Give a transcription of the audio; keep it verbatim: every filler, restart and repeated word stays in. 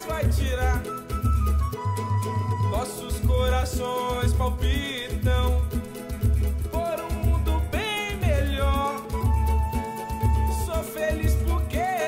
vai tirar. Nossos corações palpitam por um mundo bem melhor. Sou feliz porque